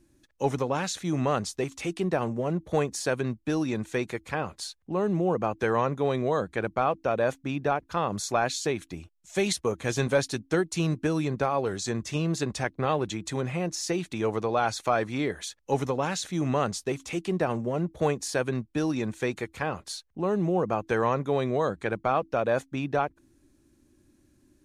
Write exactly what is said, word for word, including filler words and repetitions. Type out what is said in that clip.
Over the last few months, they've taken down one point seven billion fake accounts. Learn more about their ongoing work at about.fb.com slash safety. Facebook has invested thirteen billion dollars in teams and technology to enhance safety over the last five years. Over the last few months, they've taken down one point seven billion fake accounts. Learn more about their ongoing work at about.fb.com.